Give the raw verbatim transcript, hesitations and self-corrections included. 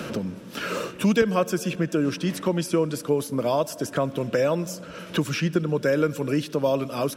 Zudem hat sie sich mit der Justizkommission des Grossen Rats des Kantons Berns zu verschiedenen Modellen von Richterwahlen ausgesprochen.